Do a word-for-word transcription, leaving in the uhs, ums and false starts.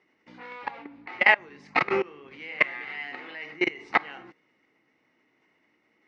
That was cool, yeah, man. Like this, you know.